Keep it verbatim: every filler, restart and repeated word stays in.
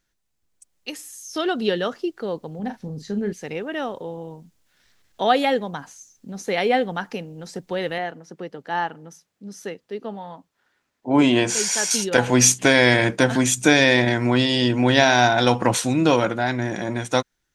¿Es solo biológico, como una función del cerebro, o, o hay algo más? No sé, hay algo más que no se puede ver, no se puede tocar, no, s- no sé, estoy como Uy, es, te pensativa. fuiste, te fuiste muy, muy a lo profundo, ¿verdad? En, en esta.